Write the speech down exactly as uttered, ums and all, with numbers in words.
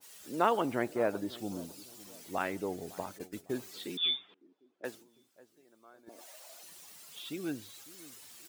no one drank out of this woman's ladle or bucket because she, as, as the in a moment, she was